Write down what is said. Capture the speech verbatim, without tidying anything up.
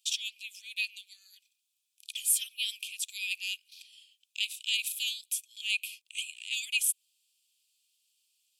strongly rooted in the word. As some young kids growing up, I, I felt like I, I already